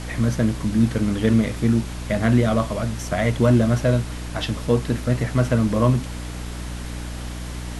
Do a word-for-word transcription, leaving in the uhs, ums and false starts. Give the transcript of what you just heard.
مثلا الكمبيوتر من غير ما يقفله؟ يعني هل ليه علاقه بعدد الساعات، ولا مثلا عشان خاطر فاتح مثلا برامج